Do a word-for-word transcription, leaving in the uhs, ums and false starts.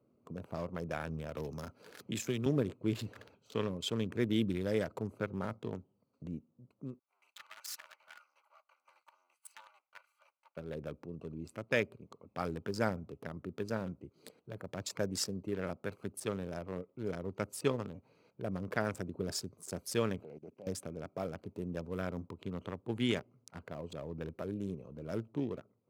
come fa ormai da anni a Roma. I suoi numeri qui sono sono incredibili. Lei ha confermato di mhmm, per lei dal punto di vista tecnico, palle pesante, campi pesanti, la capacità di sentire alla perfezione la ro la rotazione, la mancanza di quella sensazione che lei detesta della palla che tende a volare un pochino troppo via, a causa o delle palline o dell'altura.